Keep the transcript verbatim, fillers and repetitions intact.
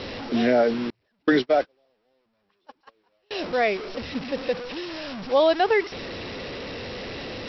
Yeah, it brings back a lot of horror memories. Right. Well, another...